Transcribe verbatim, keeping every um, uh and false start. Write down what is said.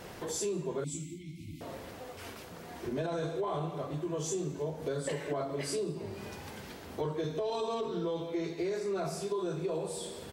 cinco, verso Primera de Juan, capítulo cinco, versos cuatro y cinco. Porque todo lo que es nacido de Dios